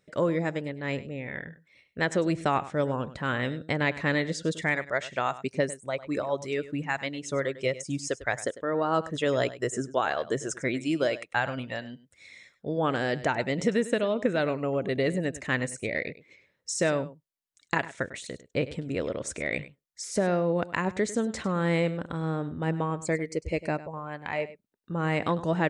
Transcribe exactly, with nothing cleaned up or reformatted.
oh, you're having a nightmare. And that's what we thought for a long time. And I kind of just was trying to brush it off because like we all do, if we have any sort of gifts, you suppress it for a while because you're like, this is wild. This is crazy. Like, I don't even want to dive into this at all because I don't know what it is. And it's kind of scary. So at first, it, it can be a little scary. So after some time, um, my mom started to pick up on, I my uncle had